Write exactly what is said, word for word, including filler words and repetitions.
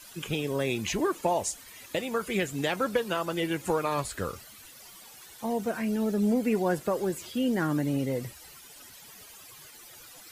Kane Lane. True or false? Eddie Murphy has never been nominated for an Oscar. Oh, but I know the movie was, but was he nominated?